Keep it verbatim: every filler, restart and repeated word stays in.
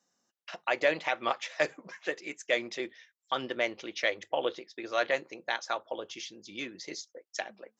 I don't have much hope that it's going to fundamentally change politics, because I don't think that's how politicians use history, sadly.